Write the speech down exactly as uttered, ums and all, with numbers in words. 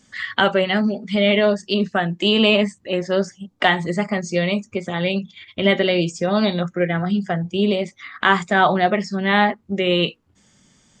apenas mu- géneros infantiles, esos, can- esas canciones que salen en la televisión, en los programas infantiles, hasta una persona de